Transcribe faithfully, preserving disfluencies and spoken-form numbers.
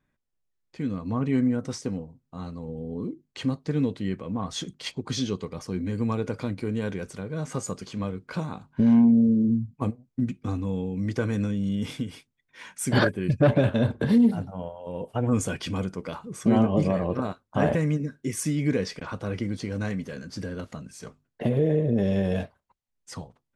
っていうのは周りを見渡しても、あの、決まってるのといえば、まあ、し帰国子女とかそういう恵まれた環境にある奴らがさっさと決まるか、うーん。まあ、みあの、見た目に優れてる人が、あの、アナウンサー決まるとか、そういうの以なるほど、なるほど。外は、大はい。体みんな エスイー ぐらいしか働き口がないみたいな時代だったんですよ。ええ、そう。